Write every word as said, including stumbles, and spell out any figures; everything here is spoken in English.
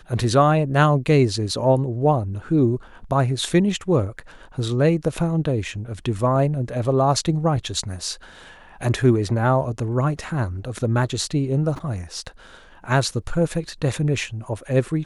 and his eye now gazes on one who, by his finished work, has laid the foundation of divine and everlasting righteousness, and who is now at the right hand of the Majesty in the highest, as the perfect definition of every